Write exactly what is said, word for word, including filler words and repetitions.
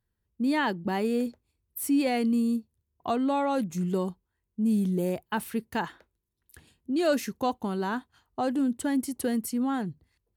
Ní àgbáyé tí ẹni ọlọ́rọ̀ jùlọ ní ilẹ̀ Áfíríkà. Ní oṣù kọkànlá ọdún twenty twenty-one.